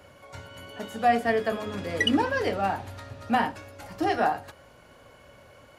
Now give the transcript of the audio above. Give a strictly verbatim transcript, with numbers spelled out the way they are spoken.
発売されたもので、今まではまあ例えば